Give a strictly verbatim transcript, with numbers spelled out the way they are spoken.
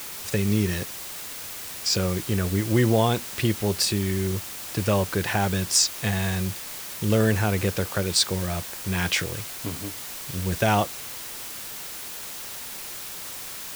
if they need it. So, you know, we, we want people to develop good habits and learn how to get their credit score up naturally, mm-hmm. without